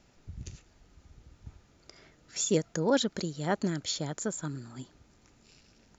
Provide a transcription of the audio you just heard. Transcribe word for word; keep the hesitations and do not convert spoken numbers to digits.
все тоже приятно общаться со мной